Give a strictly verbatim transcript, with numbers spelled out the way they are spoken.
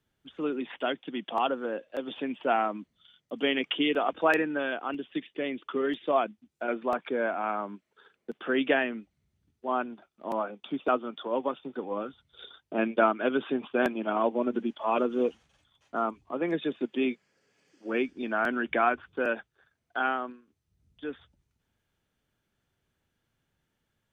absolutely stoked to be part of it. Ever since um, I've been a kid, I played in the under sixteens Koori side as like a um, the pre-game one oh, in two thousand twelve, I think it was. And um, ever since then, you know, I wanted to be part of it. Um, I think it's just a big week, you know, in regards to um, just